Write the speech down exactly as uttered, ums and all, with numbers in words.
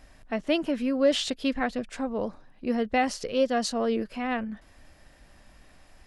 I think if you wish to keep out of trouble, you had best aid us all you can.